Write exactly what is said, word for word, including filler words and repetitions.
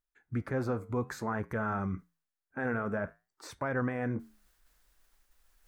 because of books like, um, I don't know, that Spider-Man